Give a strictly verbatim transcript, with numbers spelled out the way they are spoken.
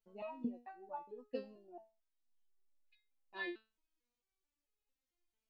gái giờ tặng quà cho nó cưng mà. Rồi